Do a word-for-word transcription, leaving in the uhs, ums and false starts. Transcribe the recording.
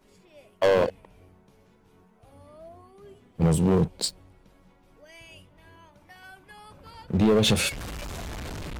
اه مظبوط. دي يا باشا في